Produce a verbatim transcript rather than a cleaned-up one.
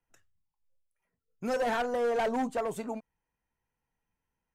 No es dejarle la lucha a los iluminados.